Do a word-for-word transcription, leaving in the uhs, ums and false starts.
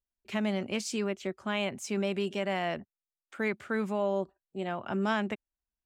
becoming an issue with your clients who maybe get a pre-approval, you know, a month